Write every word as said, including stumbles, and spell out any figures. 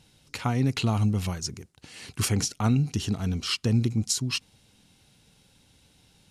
keine klaren Beweise gibt. Du fängst an, dich in einem ständigen Zustand